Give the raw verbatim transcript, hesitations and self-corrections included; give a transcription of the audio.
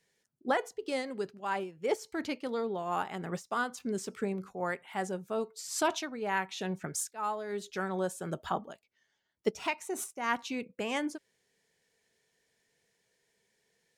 Let's begin with why this particular law and the response from the Supreme Court has evoked such a reaction from scholars, journalists, and the public. The Texas statute bans